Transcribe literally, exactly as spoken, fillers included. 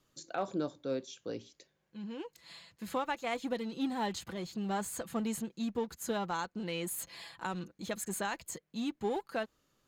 auch noch Deutsch spricht. Mhm. Bevor wir gleich über den Inhalt sprechen, was von diesem E-Book zu erwarten ist. Ähm, ich habe es gesagt, E-Book,